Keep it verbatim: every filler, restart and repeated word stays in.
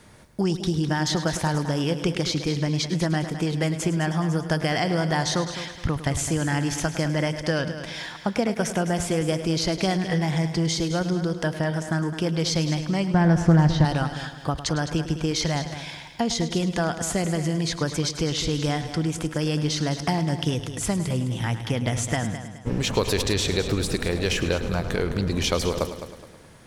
Új kihívások a szállodai értékesítésben és üzemeltetésben címmel hangzottak el előadások professzionális szakemberektől. A kerekasztal beszélgetéseken lehetőség adódott a felhasználó kérdéseinek megválaszolására, kapcsolatépítésre. Elsőként a szervező Miskolc és térsége turisztikai egyesület elnökét, Szendrei Mihályt kérdeztem. Miskolc és térsége turisztikai egyesületnek mindig is az volt a